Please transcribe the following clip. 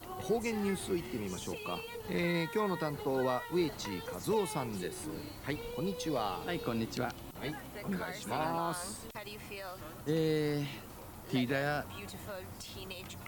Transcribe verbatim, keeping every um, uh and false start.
方言ニュースいってみましょうか。えー、今日の担当は植地和夫さんです。はい、こんにちは。はい、こんにちは。はい、お願いします。えー、ティーダや